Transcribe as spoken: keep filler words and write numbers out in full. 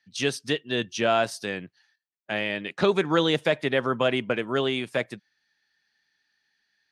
just didn't adjust. And, and COVID really affected everybody, but it really affected